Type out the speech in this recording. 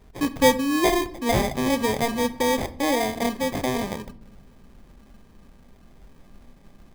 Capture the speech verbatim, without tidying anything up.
He could not let never ever face fear ever fail.